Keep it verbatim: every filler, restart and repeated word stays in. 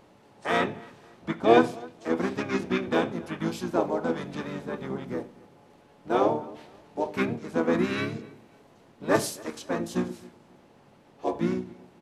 And because everything is being done, it reduces the amount of injuries that you will get. Now, walking is a very less expensive hobby